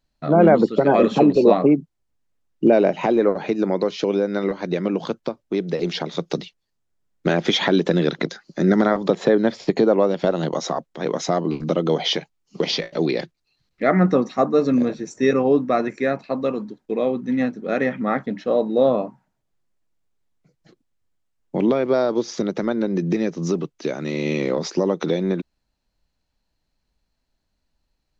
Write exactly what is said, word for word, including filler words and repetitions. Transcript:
او لا ما لا، بس يبصش انا لحوار الحل الشغل الصعب. الوحيد، لا لا، الحل الوحيد لموضوع الشغل ده ان الواحد يعمل له خطه ويبدا يمشي على الخطه دي. ما فيش حل تاني غير كده، انما انا هفضل سايب نفسي كده، الوضع فعلا هيبقى صعب، هيبقى صعب لدرجه وحشه، وحشه قوي يعني. يا عم انت بتحضر الماجستير اهو، بعد كده هتحضر الدكتوراه والدنيا هتبقى اريح معاك ان شاء الله. والله بقى بص، نتمنى ان الدنيا تتظبط يعني، واصله لك، لان